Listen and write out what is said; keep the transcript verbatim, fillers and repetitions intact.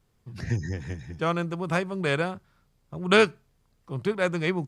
Cho nên tôi mới thấy vấn đề đó không được. Còn trước đây tôi nghĩ mục